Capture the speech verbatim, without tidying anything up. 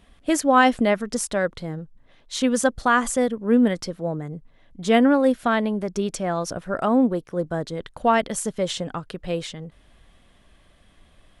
His wife never disturbed him. She was a placid, ruminative woman, generally finding the details of her own weekly budget quite a sufficient occupation.